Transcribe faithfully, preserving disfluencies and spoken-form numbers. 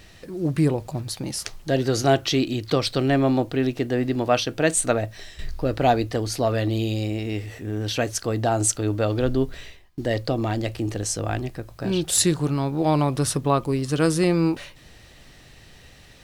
u bilo kom smislu. Da li to znači i to što nemamo prilike da vidimo vaše predstave koje pravite u Sloveniji, Švedskoj, Danskoj, u Beogradu, da je to manjak interesovanja, kako kažete? Sigurno, ono da se blago izrazim.